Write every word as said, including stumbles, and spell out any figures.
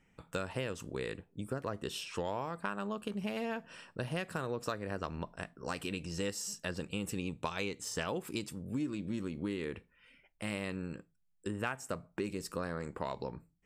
The hair's weird. You got like this straw kind of looking hair. The hair kind of looks like it has a like it exists as an entity by itself. It's really really weird, and that's the biggest glaring problem.